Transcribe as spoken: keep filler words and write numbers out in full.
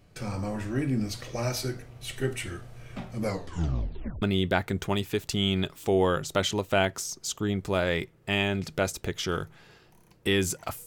Time I was reading this classic scripture about money back in twenty fifteen for special effects, screenplay, and Best Picture is a